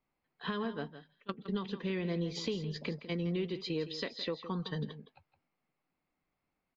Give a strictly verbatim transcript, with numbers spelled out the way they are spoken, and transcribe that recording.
However, Trump did not appear in any scenes containing nudity of sexual content.